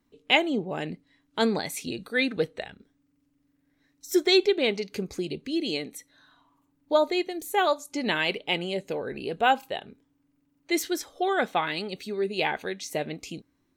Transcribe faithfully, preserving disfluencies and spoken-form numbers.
anyone unless he agreed with them. So they demanded complete obedience, while they themselves denied any authority above them. This was horrifying if you were the average seventeenth.